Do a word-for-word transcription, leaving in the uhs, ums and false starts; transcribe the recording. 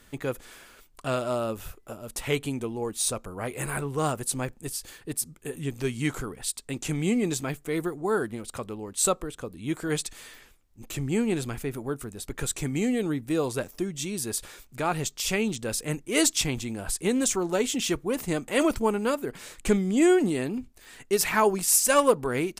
think of uh, of of taking the Lord's Supper, right? And I love it's my it's it's uh, the Eucharist, and communion is my favorite word. You know, it's called the Lord's Supper. It's called the Eucharist. Communion is my favorite word for this because communion reveals that through Jesus, God has changed us and is changing us in this relationship with him and with one another. Communion is how we celebrate